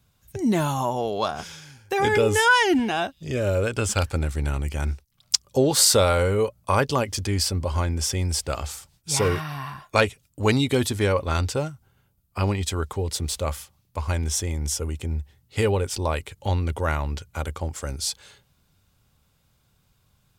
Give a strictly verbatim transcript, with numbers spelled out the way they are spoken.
No, there it are does. none. Yeah, that does happen every now and again. Also, I'd like to do some behind-the-scenes stuff. Yeah. So, like, when you go to V O Atlanta, I want you to record some stuff behind the scenes so we can hear what it's like on the ground at a conference.